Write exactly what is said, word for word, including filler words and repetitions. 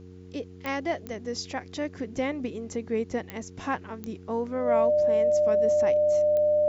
It added that the structure could then be integrated as part of the overall plans for the site.